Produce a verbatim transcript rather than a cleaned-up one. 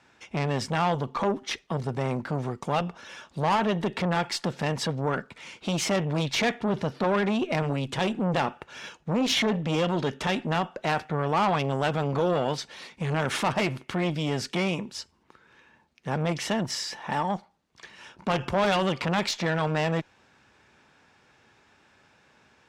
and is now the coach of the Vancouver club, lauded the Canucks' defensive work. He said, "We checked with authority and we tightened up. We should be able to tighten up after allowing eleven goals in our five previous games." That makes sense, Hal. Bud Poile, the Canucks general manager,